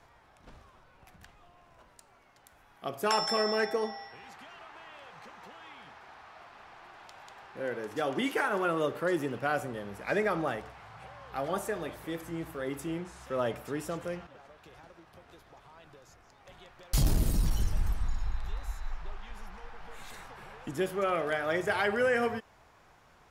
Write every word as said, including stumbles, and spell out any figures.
Up top, Carmichael. There it is. Yo, we kind of went a little crazy in the passing game. I think I'm like, I want to say I'm like fifteen for eighteen for like three something. Okay, how do we put this behind us and get better? This, that uses motivation. He just went on a rant. Like I said, I really hope you